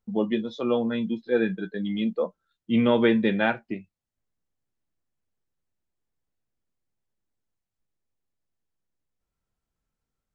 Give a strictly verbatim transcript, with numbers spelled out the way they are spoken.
volviendo solo una industria de entretenimiento y no venden arte.